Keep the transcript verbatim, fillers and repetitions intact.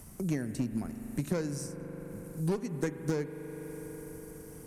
guaranteed money. Because look at the, the